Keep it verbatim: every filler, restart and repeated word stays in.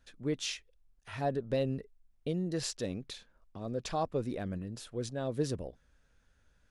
which had been indistinct on the top of the eminence, was now visible.